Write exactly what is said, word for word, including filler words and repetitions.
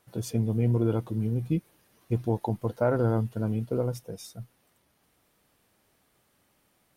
essendo membro della community, e può comportare l'allontanamento dalla stessa.